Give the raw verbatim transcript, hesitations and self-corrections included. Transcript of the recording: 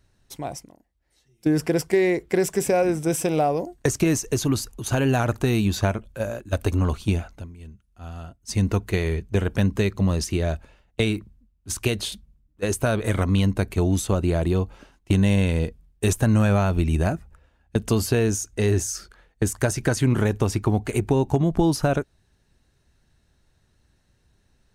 más, ¿no? Entonces, ¿crees que, ¿crees que sea desde ese lado? Es que es eso, usar el arte y usar uh, la tecnología también. Uh, siento que de repente, como decía, hey, Sketch, esta herramienta que uso a diario, tiene esta nueva habilidad. Entonces, es, es casi casi un reto, así como que, hey, ¿puedo, ¿cómo puedo usar